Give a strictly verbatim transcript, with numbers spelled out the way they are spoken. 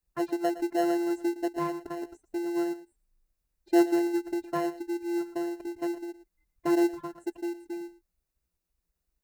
As you let them go and listen to the bagpipes in the woods, children who contrive to be beautiful and contented, that intoxicates me.